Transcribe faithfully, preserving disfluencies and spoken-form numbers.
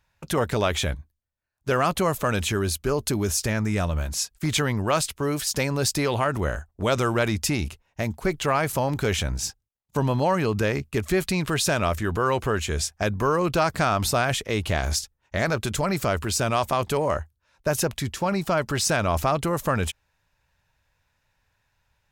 Outdoor Collection. Their outdoor furniture is built to withstand the elements, featuring rust-proof stainless steel hardware, weather-ready teak, and quick-dry foam cushions. For Memorial Day, get fifteen percent off your Burrow purchase at burrow.com slash ACAST and up to twenty-five percent off outdoor. That's up to twenty-five percent off outdoor furniture.